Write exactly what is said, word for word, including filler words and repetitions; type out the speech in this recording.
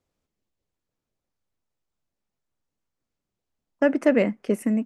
Tabii tabii, kesinlikle.